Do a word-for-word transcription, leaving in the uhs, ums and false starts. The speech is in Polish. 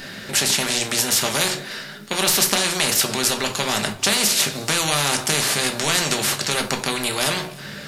przedsięwzięć biznesowych po prostu stały w miejscu, były zablokowane. Część była tych błędów, które popełniłem,